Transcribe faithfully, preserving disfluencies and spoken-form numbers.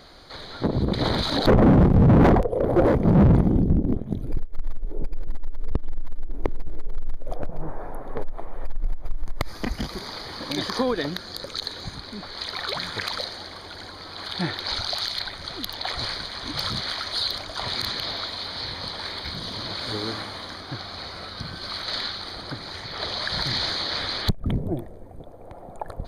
It's recording.